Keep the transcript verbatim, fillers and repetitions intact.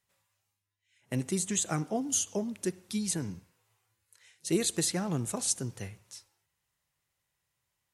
En het is dus aan ons om te kiezen. Zeer speciaal een vastentijd.